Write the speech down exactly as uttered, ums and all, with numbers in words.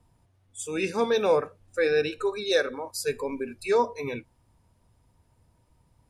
Su hijo menor, Federico Guillermo, se convirtió en el